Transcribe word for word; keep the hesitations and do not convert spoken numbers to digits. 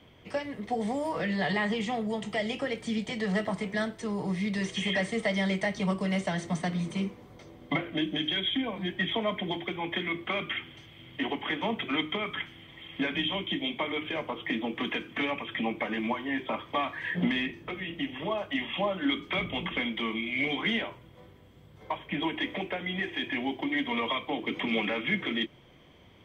Pour vous, la région, ou en tout cas les collectivités, devraient porter plainte au, au vu de ce qui s'est passé, c'est-à-dire l'État qui reconnaît sa responsabilité? mais, mais, mais bien sûr, ils sont là pour représenter le peuple. Ils représentent le peuple. Il y a des gens qui ne vont pas le faire parce qu'ils ont peut-être peur, parce qu'ils n'ont pas les moyens, ils ne savent pas. Mais eux, ils voient, ils voient le peuple en train de mourir parce qu'ils ont été contaminés. C'était reconnu dans le rapport que tout le monde a vu que les